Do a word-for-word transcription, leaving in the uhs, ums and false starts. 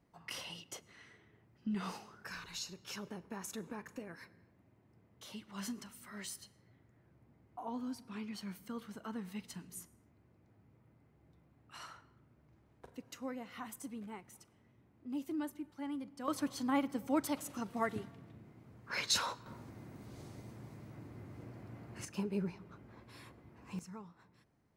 Oh, Kate. No. God, I should have killed that bastard back there. Kate wasn't the first. All those binders are filled with other victims. Victoria has to be next. Nathan must be planning to dose her tonight at the Vortex Club party. Rachel. This can't be real. These are all